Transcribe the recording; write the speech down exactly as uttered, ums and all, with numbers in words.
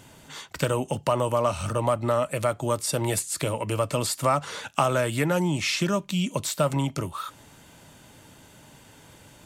kterou opanovala hromadná evakuace městského obyvatelstva, ale je na ní široký odstavný pruh.